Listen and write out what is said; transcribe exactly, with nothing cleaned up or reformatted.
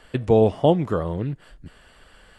Bull Homegrown